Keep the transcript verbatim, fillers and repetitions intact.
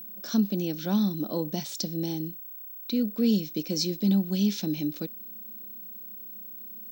The company of Ram, O best of men. Do you grieve because you've been away from him for